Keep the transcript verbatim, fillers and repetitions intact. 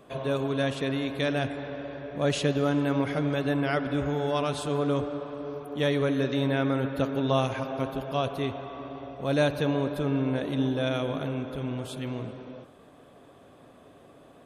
وحده لا شريك له، وأشهد أن محمدًا عبده ورسوله. يا أيها الذين آمنوا اتقوا الله حق تقاته ولا تموتن إلا وأنتم مسلمون.